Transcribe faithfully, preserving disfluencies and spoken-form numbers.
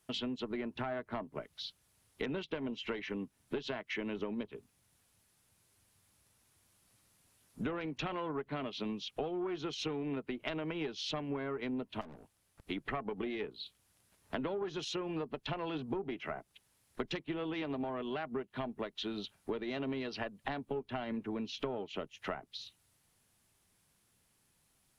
of the entire complex. In this demonstration, this action is omitted. During tunnel reconnaissance, always assume that the enemy is somewhere in the tunnel. He probably is. And always assume that the tunnel is booby-trapped, particularly in the more elaborate complexes where the enemy has had ample time to install such traps.